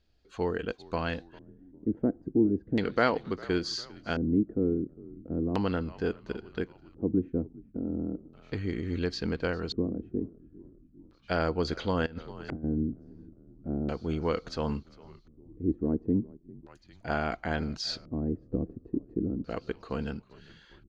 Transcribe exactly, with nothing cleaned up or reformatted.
for it, let's buy it. In fact, all this came about because uh, Nico uh, Lamanand, the, the, the publisher uh, who, who lives in Madeira as well, actually, uh, was a client, and uh, we worked on his writing, uh, and I started to, to learn about Bitcoin, and